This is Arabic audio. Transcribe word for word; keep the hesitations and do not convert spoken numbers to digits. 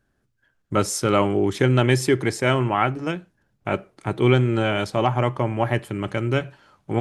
بس لو شلنا ميسي وكريستيانو من المعادلة، هت... هتقول ان صلاح رقم واحد في المكان ده.